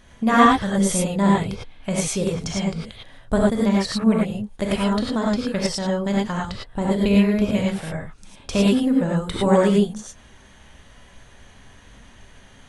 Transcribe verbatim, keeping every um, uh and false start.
not on the same night as he had intended, but the next morning the Count of Monte Cristo went out by the Barrier d'Enfer, taking the road to Orleans.